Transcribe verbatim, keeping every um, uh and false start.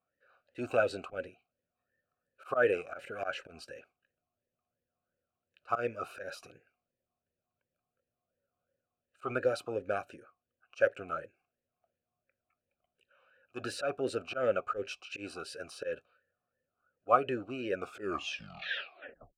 two thousand twenty. Friday after Ash Wednesday. Time of fasting. From the Gospel of Matthew, chapter nine. The disciples of John approached Jesus and said, "Why do we and the Pharisees